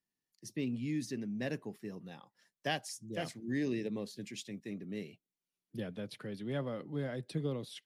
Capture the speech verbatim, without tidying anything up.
is being used in the medical field now. That's yeah. that's really the most interesting thing to me. Yeah, that's crazy. We have a we I took a little